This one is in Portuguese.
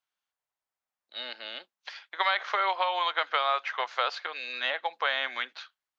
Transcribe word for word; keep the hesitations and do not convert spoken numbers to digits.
Uhum. E como é que foi o Raul no campeonato? Te confesso que eu nem acompanhei muito.